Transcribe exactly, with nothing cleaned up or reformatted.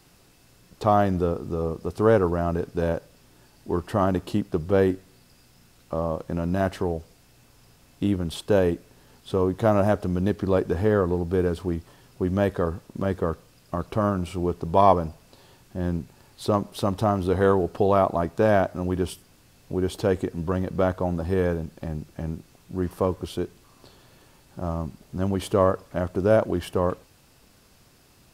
tying the, the, the thread around it, that we're trying to keep the bait uh, in a natural, even state. So we kind of have to manipulate the hair a little bit as we, we make our make our, our turns with the bobbin. And some sometimes the hair will pull out like that, and we just we just take it and bring it back on the head and, and, and refocus it. Um, then we start, after that we start